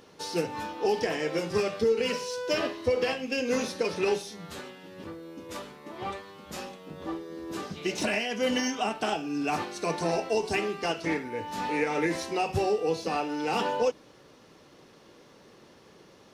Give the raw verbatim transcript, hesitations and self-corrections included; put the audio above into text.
Och även för turister, för den vi nu ska slåss. Vi kräver nu att alla ska ta och tänka till. Jag lyssnar på oss alla och